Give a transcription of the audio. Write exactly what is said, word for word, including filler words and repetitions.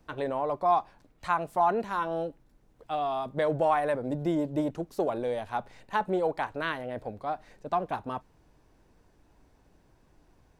ากเลยเนาะแล้วก็ทางฟรอนต์ทางเบลบอยอะไรแบบนี้ดีดีทุกส่วนเลยครับถ้ามีโอกาสหน้ายังไงผมก็จะต้องกลับมา